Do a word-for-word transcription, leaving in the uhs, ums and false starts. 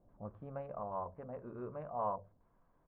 หัวขี้ไม่ออกใช่ไหมอือไม่ออก